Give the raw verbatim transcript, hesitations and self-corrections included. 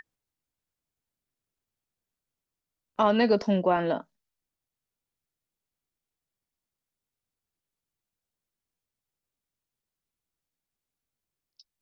哦，那个通关了。